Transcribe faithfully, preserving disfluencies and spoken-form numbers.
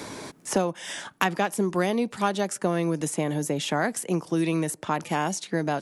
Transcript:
So I've got some brand new projects going with the San Jose Sharks, including this podcast you're about